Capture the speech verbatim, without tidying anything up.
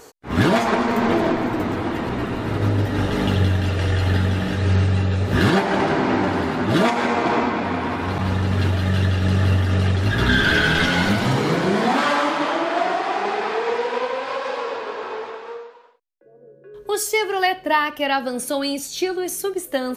O Chevrolet Tracker avançou em estilo e substância